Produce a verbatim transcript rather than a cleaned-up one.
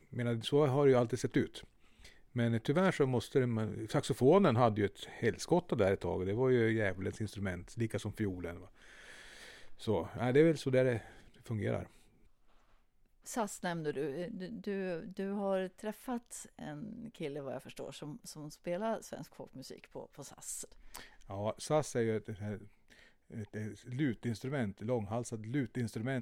Men så har det ju alltid sett ut. Men tyvärr så måste det, saxofonen hade ju ett helskotta där ett tag. Det var ju djävulens instrument, lika som fiolen. Va? Så ja, det är väl så där det fungerar. S A S nämnde du. du. Du du har träffat en kille vad jag förstår som, som spelar svensk folkmusik på, på S A S. Ja, S A S är ju ett, ett, ett lutinstrument, långhalsat lutinstrument